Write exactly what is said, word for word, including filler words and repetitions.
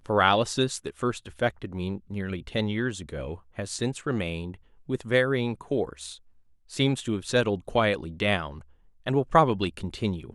Paralysis that first affected me nearly ten years ago has since remained with varying course, seems to have settled quietly down, and will probably continue.